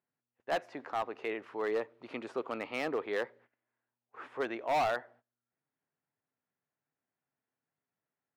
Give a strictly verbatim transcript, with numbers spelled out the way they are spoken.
If that's too complicated for you, you can just look on the handle here for the R.